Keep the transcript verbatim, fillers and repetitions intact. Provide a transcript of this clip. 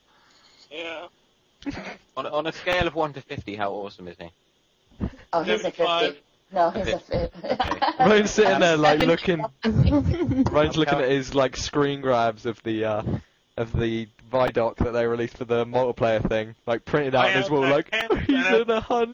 Yeah. on, on a scale of one to fifty, how awesome is he? Oh, he's a fifty. No, he's a fifty. Ryan's sitting there, like, looking... Ryan's looking at his, like, screen grabs of the, uh, of the Vidoc that they released for the multiplayer thing. Like, printed out on his wall, like, he's in a hunt.